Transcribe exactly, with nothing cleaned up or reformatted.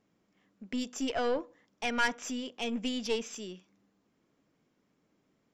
B T O M R T and V J C